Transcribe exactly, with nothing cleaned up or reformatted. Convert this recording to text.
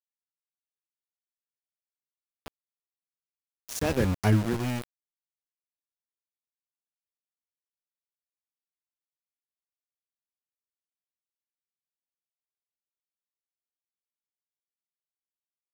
Seven, I really